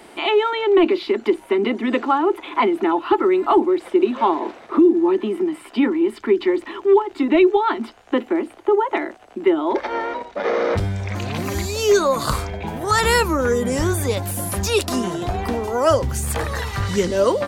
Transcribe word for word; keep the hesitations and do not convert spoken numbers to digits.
alien megaship descended through the clouds and is now hovering over City Hall. Who are these mysterious creatures? What do they want? But first, the weather. Bill? Ugh, whatever it is, it's sticky and gross. You know,